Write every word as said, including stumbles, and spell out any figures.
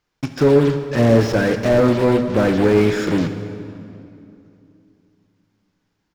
As I elbowed my way through.